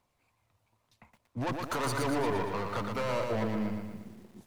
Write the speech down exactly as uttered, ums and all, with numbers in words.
Вот к разговору, когда он